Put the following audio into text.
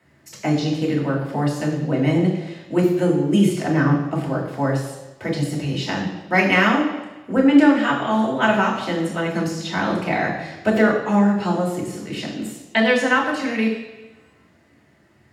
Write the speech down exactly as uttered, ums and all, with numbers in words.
educated workforce of women with the least amount of workforce participation. Right now, women don't have a lot of options when it comes to childcare, but there are policy solutions. And there's an opportunity